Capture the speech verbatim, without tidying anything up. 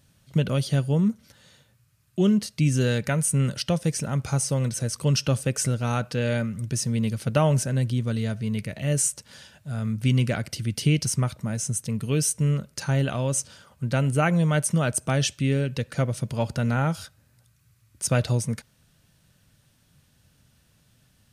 mit euch herum. Und diese ganzen Stoffwechselanpassungen, das heißt Grundstoffwechselrate, ein bisschen weniger Verdauungsenergie, weil ihr ja weniger esst, ähm, weniger Aktivität, das macht meistens den größten Teil aus. Und dann sagen wir mal jetzt nur als Beispiel, der Körper verbraucht danach zweitausend